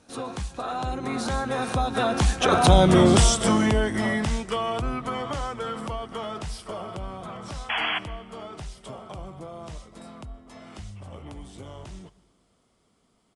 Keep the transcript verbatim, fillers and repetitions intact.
میزنه فقط جات هنوز توی این قلب منه فقط فقط فقط تا ابد هنوزم